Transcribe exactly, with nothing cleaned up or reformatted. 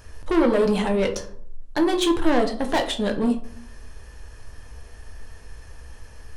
Poor Lady Harriet! And then she purred affectionately.